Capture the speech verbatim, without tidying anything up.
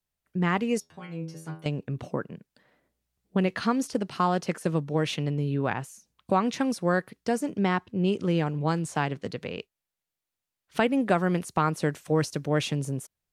Maddie is pointing to something important. When it comes to the politics of abortion in the U S, Guangcheng's work doesn't map neatly on one side of the debate. Fighting government-sponsored forced abortions in